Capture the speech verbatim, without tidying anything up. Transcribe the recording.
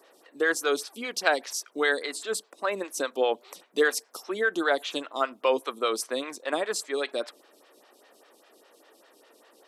there's those few texts where it's just plain and simple. There's clear direction on both of those things, and I just feel like that's